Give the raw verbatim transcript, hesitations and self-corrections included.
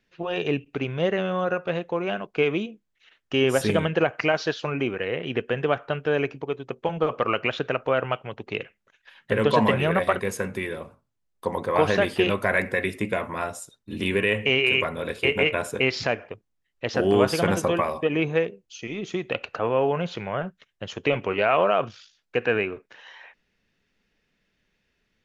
fue el primer MMORPG coreano que vi, que Sí, básicamente las clases son libres, ¿eh? Y depende bastante del equipo que tú te pongas, pero la clase te la puedes armar como tú quieras. pero Entonces ¿cómo tenía una libres? ¿En qué parte, sentido? Como que vas cosa eligiendo que características más libre que Eh, cuando elegís eh, una eh, clase. exacto, exacto. Uh, suena Básicamente tú, el- tú zarpado. eliges, sí, sí, es que estaba buenísimo, ¿eh? En su tiempo. Y ahora, pf, ¿qué te digo?